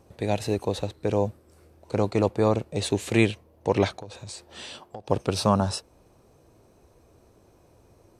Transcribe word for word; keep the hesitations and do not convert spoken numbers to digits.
pegarse de cosas, pero creo que lo peor es sufrir por las cosas o por personas.